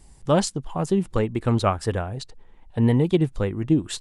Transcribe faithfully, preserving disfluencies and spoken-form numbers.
Thus, the positive plate becomes oxidized, and the negative plate reduced.